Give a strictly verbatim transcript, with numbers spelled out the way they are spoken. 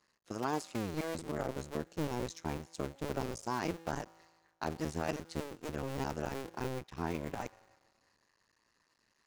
for the last few years where I was working, I was trying to sort of do it on the side, but I've decided to, you know, now that I'm, I'm retired, I